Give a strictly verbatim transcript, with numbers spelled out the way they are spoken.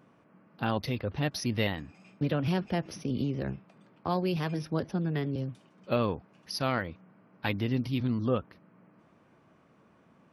I'll take a Pepsi then. We don't have Pepsi either. All we have is what's on the menu. Oh, sorry. I didn't even look.